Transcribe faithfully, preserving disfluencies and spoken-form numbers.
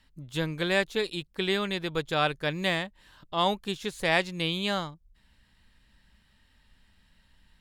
जंगलै च इक्कले होने दे बचार कन्नै अऊं किश सैह्‌ज नेईं आं।